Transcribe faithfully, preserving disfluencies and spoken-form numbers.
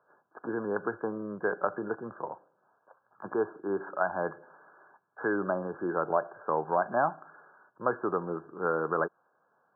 It's given me everything that I've been looking for. I guess if I had two main issues I'd like to solve right now, most of them was uh, related